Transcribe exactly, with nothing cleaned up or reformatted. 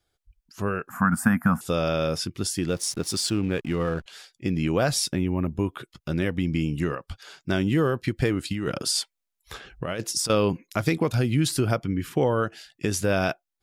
For for the sake of uh, simplicity, let's let's assume that you're in the U S and you want to book an Airbnb in Europe. Now, in Europe, you pay with euros, right? So I think what used to happen before is that